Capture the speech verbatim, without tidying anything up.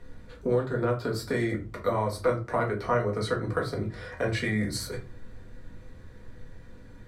warned her not to stay, uh, spend private time with a certain person, and she's